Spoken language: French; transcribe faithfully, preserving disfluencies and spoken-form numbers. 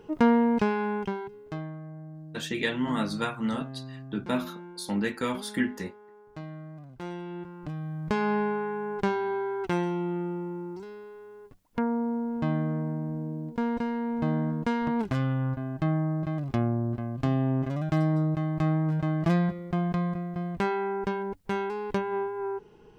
Il s'attache également à Zvartnots de par son décor sculpté.